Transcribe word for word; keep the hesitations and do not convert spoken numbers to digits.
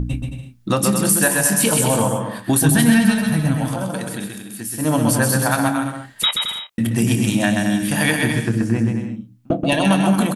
لطيف، بس حسيت فيه افوار. وصدقني عايز اقول لك حاجه، انا مؤخرا بقيت في, في السينما المصريه بصفه عامه بتضايقني، يعني في حاجات بتستفزني. يعني هم ممكن